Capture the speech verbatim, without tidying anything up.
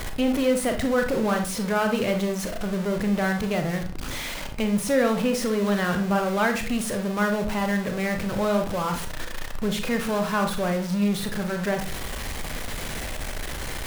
Anthea set to work at once to draw the edges of the broken darn together, and Cyril hastily went out and bought a large piece of the marble-patterned American oilcloth, which careful housewives use to cover dress